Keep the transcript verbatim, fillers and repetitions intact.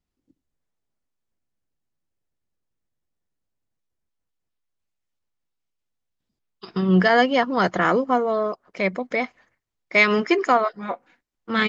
Enggak lagi, aku nggak terlalu kalau K-pop ya. Kayak mungkin kalau main